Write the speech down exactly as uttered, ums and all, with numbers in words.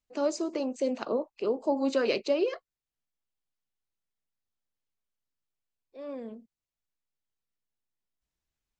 tới Suối Tiên xem thử, kiểu khu vui chơi giải trí á. Ừ.